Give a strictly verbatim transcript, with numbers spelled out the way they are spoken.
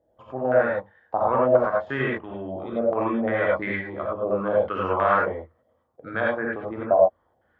Ας πούμε, τα χρόνια μεταξύ του είναι πολύ νέοι αυτοί, αυτό το νέο το ζευγάρι, μέχρι το τι είναι